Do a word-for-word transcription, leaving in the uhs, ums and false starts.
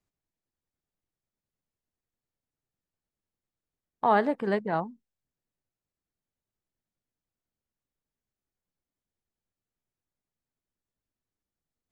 Olha que legal.